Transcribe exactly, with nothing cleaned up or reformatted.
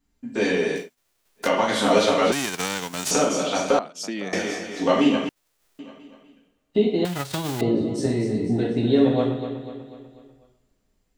de, capaz que es una batalla perdida y tratar de convencerla, ya está, sigue eh, tu camino. Sí, tenías razón, eh, se invertiría mejor.